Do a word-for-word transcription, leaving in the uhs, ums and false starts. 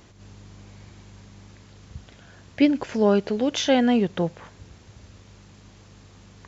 пинк флойд лучшее на ютуб